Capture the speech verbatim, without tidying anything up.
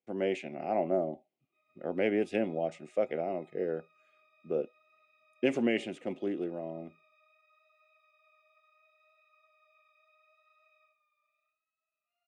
information. I don't know. Or maybe it's him watching. Fuck it, I don't care. But information is completely wrong.